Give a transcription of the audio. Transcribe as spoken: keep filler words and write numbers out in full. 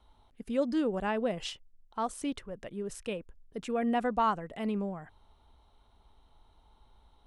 If you'll do what I wish, I'll see to it that you escape, that you are never bothered any more."